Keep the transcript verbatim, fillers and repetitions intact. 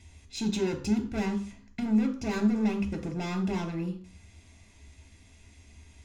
She drew a deep breath and looked down the length of the long gallery.